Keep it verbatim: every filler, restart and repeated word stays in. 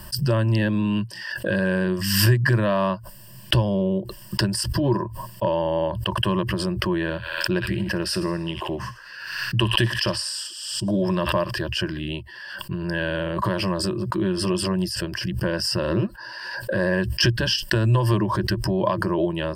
zdaniem wygra tą, ten spór o to, kto reprezentuje lepiej interesy rolników. Dotychczas główna partia, czyli e, kojarzona z, z, z rolnictwem, czyli P S L, e, czy też te nowe ruchy typu Agrounia,